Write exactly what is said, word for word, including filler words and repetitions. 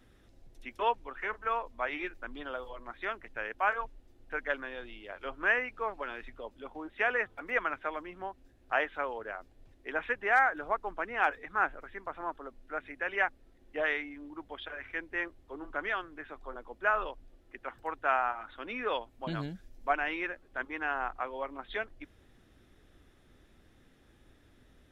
Chicó, por ejemplo, va a ir también a la gobernación, que está de paro, cerca del mediodía. Los médicos, bueno, de Chicó, los judiciales también van a hacer lo mismo a esa hora. La C T A los va a acompañar, es más, recién pasamos por la Plaza Italia y hay un grupo ya de gente con un camión, de esos con acoplado, que transporta sonido, bueno, uh-huh. van a ir también a, a gobernación y